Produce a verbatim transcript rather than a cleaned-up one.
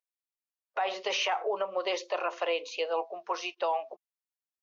Vaig deixar una modesta referència del compositor en